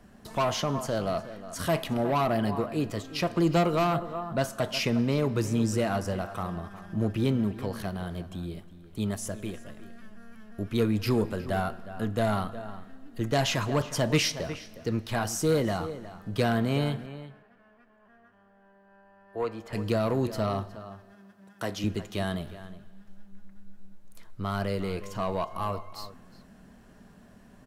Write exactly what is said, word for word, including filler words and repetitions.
پاشەم چێڵە خەکمە وارێنە گۆ ئیتە چقلی دەرغا بەس قەت شمێ و بزنیزێ ئازە لە قامە موبین و پڵخەنانە دیە دینە سەپیقێ و پیەوی جووە پلدا ئلدا ئلدا شەهوەت تەبشتە دم کاسێلە گانێ ئۆدی تەگاڕوتە قەجی بتگانێ مارێلێک تاوە ئاوت